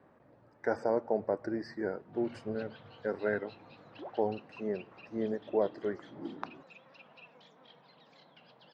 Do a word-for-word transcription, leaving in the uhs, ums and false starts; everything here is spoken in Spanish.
Casado con Patricia Buchner Herrero, con quien tiene cuatro hijos.